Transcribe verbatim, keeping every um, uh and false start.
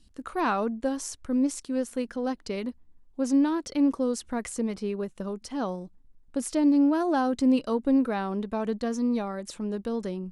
The crowd, thus promiscuously collected, was not in close proximity with the hotel, but standing well out in the open ground about a dozen yards from the building.